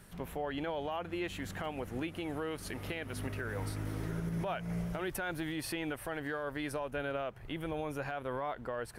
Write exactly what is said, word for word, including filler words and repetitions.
before, you know a lot of the issues come with leaking roofs and canvas materials. But how many times have you seen the front of your R Vs all dented up, even the ones that have the rock guards?